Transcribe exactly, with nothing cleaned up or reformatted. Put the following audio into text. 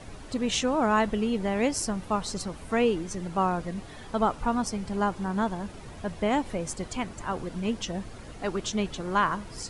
To be sure, I believe there is some farcical phrase in the bargain about promising to love none other, a barefaced attempt to outwit nature, at which nature laughs,